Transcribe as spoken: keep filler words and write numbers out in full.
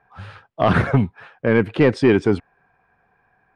Um, and if you can't see it, it says